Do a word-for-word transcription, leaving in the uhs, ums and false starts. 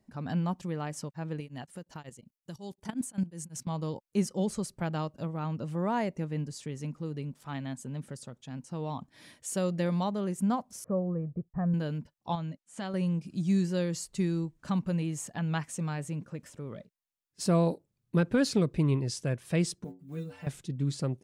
income and not rely so heavily on advertising. The whole Tencent business model is also spread out around a variety of industries, including finance and infrastructure and so on. So their model is not solely dependent on selling users to companies and maximizing click-through rate. So my personal opinion is that Facebook will have to do something